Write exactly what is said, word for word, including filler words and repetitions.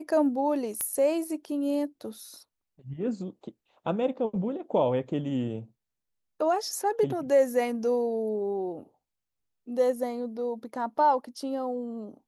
Cambule, seis e quinhentos. Jesus. que- American Bully é qual? É aquele, Eu acho, sabe no aquele... desenho do desenho do Pica-Pau que tinha um